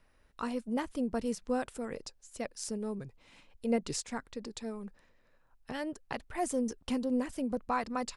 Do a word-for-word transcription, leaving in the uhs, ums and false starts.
"I have nothing but his word for it," said Sir Norman, in a distracted tone, "and at present can do nothing but bide my